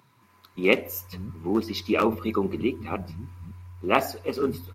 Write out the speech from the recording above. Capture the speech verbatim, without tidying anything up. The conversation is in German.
Jetzt, wo sich die Aufregung gelegt hat, lass es uns